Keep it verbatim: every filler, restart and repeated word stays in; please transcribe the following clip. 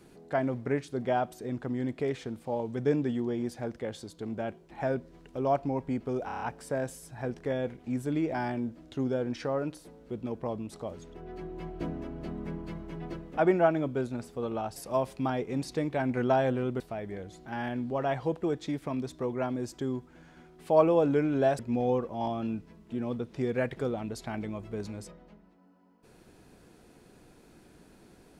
kind of bridged the gaps in communication for within the U A E's healthcare system that helped a lot more people access healthcare easily and through their insurance with no problems caused. I've been running a business for the last of my instinct and rely a little bit five years. And what I hope to achieve from this program is to follow a little less more on, you know, the theoretical understanding of business.